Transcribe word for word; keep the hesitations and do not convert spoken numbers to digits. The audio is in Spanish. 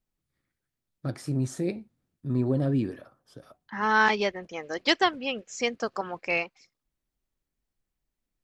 Maximicé mi buena vibra. O sea, Ah, ya te entiendo. Yo también siento como que